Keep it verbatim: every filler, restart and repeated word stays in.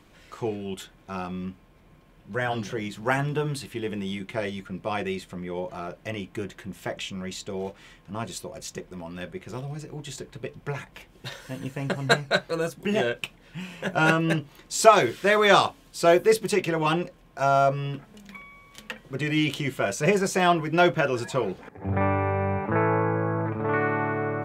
called um, Rowntree's Randoms. If you live in the U K, you can buy these from your uh, any good confectionery store, and I just thought I'd stick them on there because otherwise it all just looked a bit black, don't you think, on here? Well, that's black. Yeah. um, so there we are. So this particular one, um, we'll do the E Q first. So here's a sound with no pedals at all.